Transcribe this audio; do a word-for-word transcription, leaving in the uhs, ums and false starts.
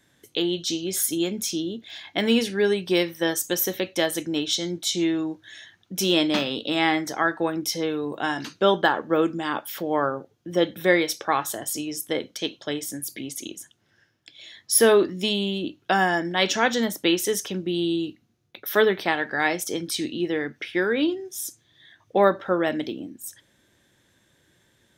A, G, C, and T, and these really give the specific designation to D N A and are going to um, build that roadmap for the various processes that take place in species. So the um, nitrogenous bases can be further categorized into either purines or pyrimidines.